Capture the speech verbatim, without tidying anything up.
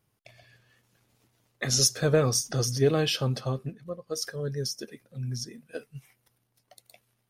Es ist pervers, dass derlei Schandtaten immer noch als Kavaliersdelikt angesehen werden.